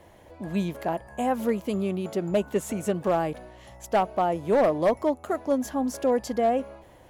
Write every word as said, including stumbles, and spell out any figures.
We've got everything you need to make the season bright. Stop by your local Kirkland's Home store today